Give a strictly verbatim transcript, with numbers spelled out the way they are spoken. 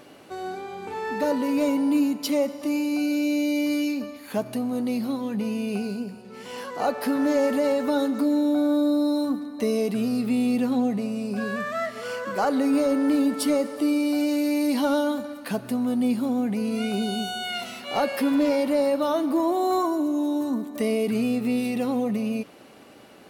गल इन्नी छेती खत्म नहीं होनी, अख मेरे वांगू तेरी भी रोनी। गल इन्नी छेती हाँ खत्म नहीं होनी, अख मेरे वांगू तेरी भी रोनी।